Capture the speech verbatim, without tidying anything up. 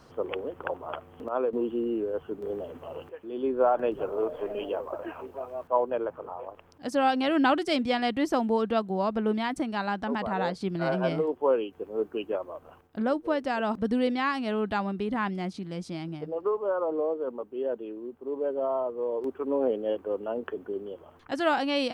စလုံးလေးကောင်းပါနားလည်းမျိုးရှိရဆွေးနွေးနိုင်ပါတယ်လေးလေးစားနဲ့ကျွန်တော်တို့ဆွေးနွေးရပါတယ်ကောင်းတဲ့လက္ခဏာပါအဲ့ဆိုတော့ငယ်တို့နောက်တစ်ချိန်ပြန်လဲတွေ့ဆုံဖို့အတွက်ကိုရောဘယ်လိုများအချိန်ကာလသတ်မှတ်ထားတာရှိမလဲငယ်အလုပ်ဖွဲ့တွေကျွန်တော်တို့တွေ့ကြပါမယ်အလုပ်ဖွဲ့ကြတော့ဘယ်သူတွေများငယ်တို့တာဝန်ပေးထားများရှိလဲရှင်ငယ်ကျွန်တော်တို့ကတော့လောဆယ်မပေးရသေးဘူးသူတို့ဘက်ကတော့ဥထုံးနေနဲ့တော့နိုင်ခင်ပေးနေပါအဲ့ဆိုတော့ငယ်